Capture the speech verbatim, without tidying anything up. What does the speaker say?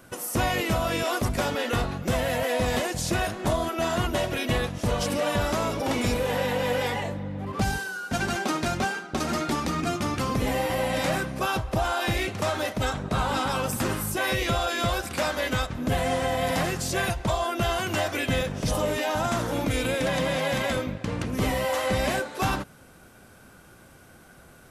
Sve joj od kamena, neće ona, ne brine što ja umirem. Lijepa pa i pametna, al srce joj od kamena, neće ona, ne brine što ja umirem.